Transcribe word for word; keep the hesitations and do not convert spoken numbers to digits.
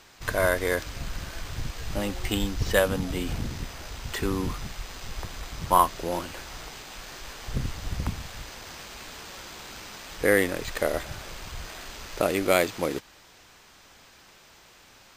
car here, nineteen seventy-two Mach one. Very nice car. Thought you guys might have